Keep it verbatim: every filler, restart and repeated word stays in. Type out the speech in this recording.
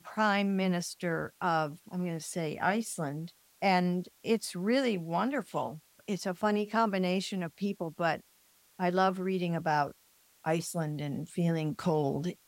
prime minister of, I'm going to say Iceland. And it's really wonderful. It's a funny combination of people, but I love reading about Iceland and feeling cold